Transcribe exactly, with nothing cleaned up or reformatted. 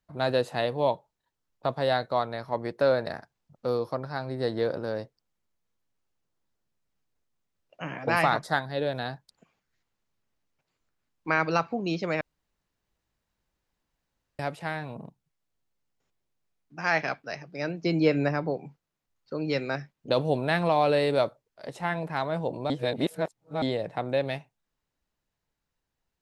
น่าจะใช้พวกทรัพยากรในคอมพิวเตอร์เนี่ยเออค่อนข้างที่จะเยอะเลยอ่าผมได้ฝาคกรับช่างให้ด้วยนะมารับพรุ่งนี้ใช่ไหมครับครับช่างได้ครับได้ครับงั้นเย็นเย็นนะครับผมช่วงเย็นนะเดี๋ยวผมนั่งรอเลยแบบช่างทำให้ผมแบบวิสก์ทำได้ไหม